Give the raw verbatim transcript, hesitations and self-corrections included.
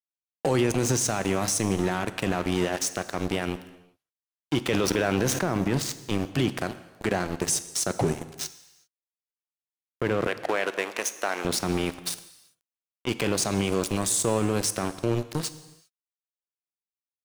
Hoy es necesario asimilar que la vida está cambiando y que los grandes cambios implican grandes sacudidas. Pero recuerden que están los amigos y que los amigos no solo están juntos,